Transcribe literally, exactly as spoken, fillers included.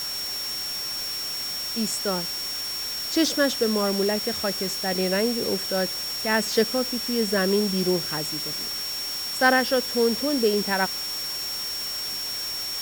ایستاد. چشمش به مارمولک خاکستری رنگی افتاد که از شکافی توی زمین بیرون خزیده بود. سرش را تون تون به این طرف